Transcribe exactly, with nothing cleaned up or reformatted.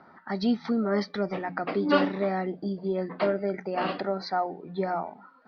Allí fue maestro de la Capilla Real y director del Teatro São João.